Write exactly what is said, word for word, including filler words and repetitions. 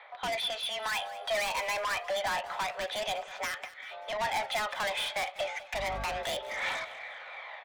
polishes you might do it and they might be like quite rigid and snap. You want a gel polish that is good and bendy.